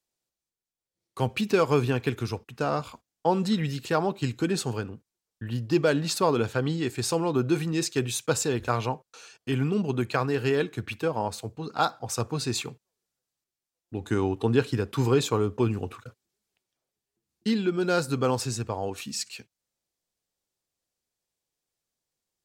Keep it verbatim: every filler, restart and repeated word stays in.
Quand Peter revient quelques jours plus tard, Andy lui dit clairement qu'il connaît son vrai nom, lui déballe l'histoire de la famille et fait semblant de deviner ce qui a dû se passer avec l'argent et le nombre de carnets réels que Peter a en, son po- a en sa possession. Donc euh, autant dire qu'il a tout vrai sur le pognon en tout cas. Il le menace de balancer ses parents au fisc.